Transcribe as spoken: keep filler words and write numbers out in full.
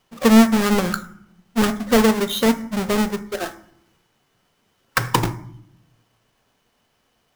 Obtenir un honneur, ou un pitoyable chef d'une bande de pirates.